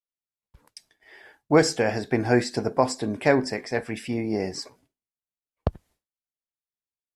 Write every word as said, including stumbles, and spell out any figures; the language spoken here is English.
Worcester has been host to the Boston Celtics every few years.